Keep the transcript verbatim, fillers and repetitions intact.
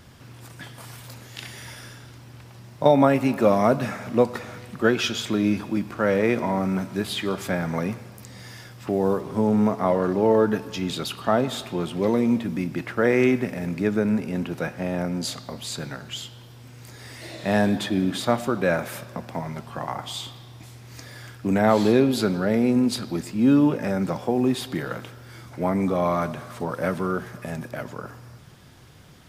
Almighty God, look graciously, we pray, on this your family, for whom our Lord Jesus Christ was willing to be betrayed and given into the hands of sinners, and to suffer death upon the cross, who now lives and reigns with you and the Holy Spirit, one God, forever and ever.